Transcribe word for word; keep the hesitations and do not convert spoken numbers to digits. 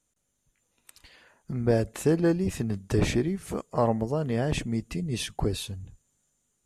Mbeɛd talalit n Dda Crif, Remḍan iɛac mitin n yiseggasen.